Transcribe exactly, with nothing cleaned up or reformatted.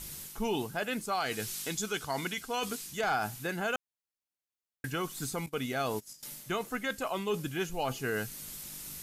Cool, head inside. Into the comedy club? Yeah, then head up your jokes to somebody else. Don't forget to unload the dishwasher.